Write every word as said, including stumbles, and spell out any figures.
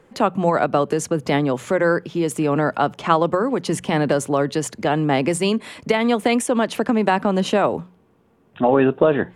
Talk more about this with Daniel Fritter. He is the owner of Caliber, which is Canada's largest gun magazine. Daniel, thanks so much for coming back on the show. Always a pleasure.